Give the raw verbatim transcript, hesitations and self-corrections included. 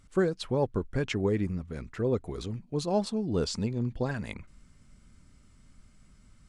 Fritz, while perpetuating the ventriloquism, was also listening and planning.